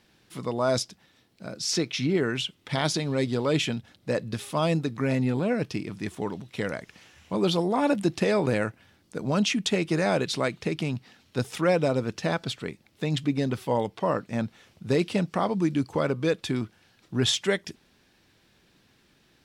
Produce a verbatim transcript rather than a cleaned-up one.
for the last uh, six years passing regulation that defined the granularity of the Affordable Care Act. Well, there's a lot of detail there that once you take it out, it's like taking the thread out of a tapestry. Things begin to fall apart, and they can probably do quite a bit to restrict